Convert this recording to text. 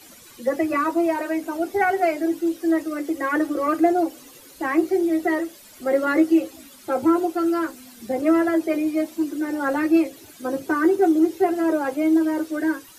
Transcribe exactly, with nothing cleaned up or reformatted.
గత యాభై అరవై సంవత్సరాలుగా ఎదురు చూస్తున్నటువంటి నాలుగు రోడ్లను శాంక్షన్ చేశారు. మరి వారికి సభాముఖంగా ధన్యవాదాలు తెలియజేసుకుంటున్నాను. అలాగే మన స్థానిక మినిస్టర్ గారు అజయన్న గారు కూడా